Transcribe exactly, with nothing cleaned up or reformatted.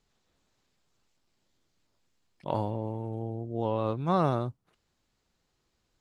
哦，我嘛。